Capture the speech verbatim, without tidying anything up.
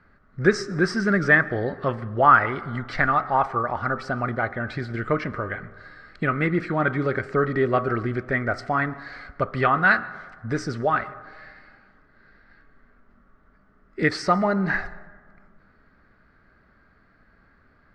This, this is an example of why you cannot offer one hundred percent money back guarantees with your coaching program. You know, maybe if you want to do like a thirty day love it or leave it thing, that's fine. But beyond that, this is why. If someone